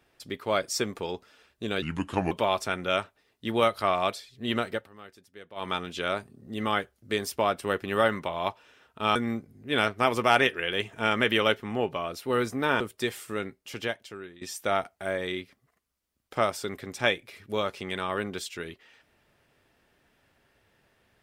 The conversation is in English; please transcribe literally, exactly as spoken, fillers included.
to be quite simple. You know, you become a bartender, you work hard, you might get promoted to be a bar manager, you might be inspired to open your own bar. And, you know, that was about it, really. Uh, maybe you'll open more bars. Whereas now, of different trajectories that a person can take working in our industry.